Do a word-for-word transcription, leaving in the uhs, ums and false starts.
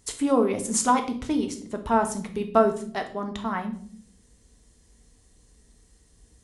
furious and slightly pleased if a person could be both at one time.